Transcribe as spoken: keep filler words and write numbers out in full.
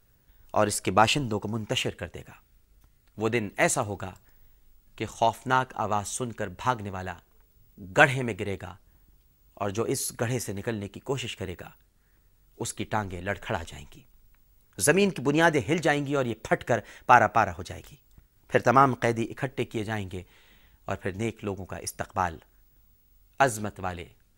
اور اس کے باشندوں کو منتشر کر دے گا۔ وہ دن ایسا ہوگا کہ خوفناک آواز سن کر بھاگنے والا گڑھے میں گرے گا، اور جو اس گڑھے سے نکلنے کی کوشش کرے گا اس کی ٹانگیں لڑکھڑا جائیں گی، زمین کی بنیادیں ہل جائیں گی اور یہ پھٹ کر پارا پارا ہو جائے گی۔ پھر تمام قیدی اکٹھے کیے جائیں گے اور پھر نیک لوگوں کا استقبال عظمت والے